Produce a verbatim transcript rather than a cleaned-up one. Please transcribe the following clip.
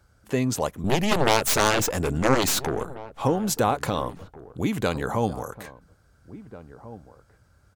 Things like median lot size and a noise score. Homes dot com. We've done your homework. We've done your homework.